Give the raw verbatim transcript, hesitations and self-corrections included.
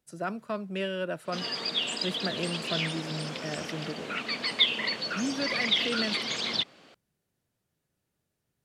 zusammenkommt, mehrere davon, spricht man eben von diesem äh, Syndrom. Wie wird ein Prämenstruell